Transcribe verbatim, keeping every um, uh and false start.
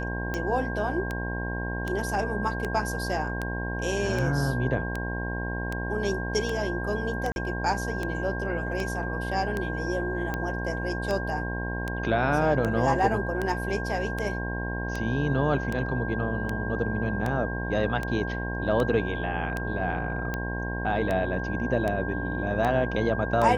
de Bolton y no sabemos más qué pasa, o sea, es ah, mira. una intriga incógnita de qué pasa, y en el otro lo redesarrollaron y le dieron una muerte re chota. Claro, o sea, lo ¿no? regalaron como... con una flecha, ¿viste? Sí, no, al final como que no, no, no terminó en nada. Y además que la otra que la, la ay, la, la chiquitita, la de la daga que haya matado al